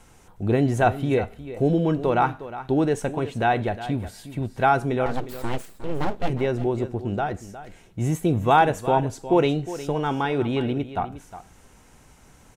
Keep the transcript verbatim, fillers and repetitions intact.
O grande desafio é como monitorar toda essa quantidade de ativos, filtrar as melhores opções e não perder as boas oportunidades. Existem várias formas, porém são na maioria limitadas.